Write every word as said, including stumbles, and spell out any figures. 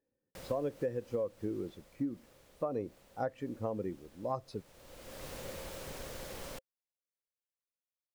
Sonic the Hedgehog two is a cute, funny action comedy with lots of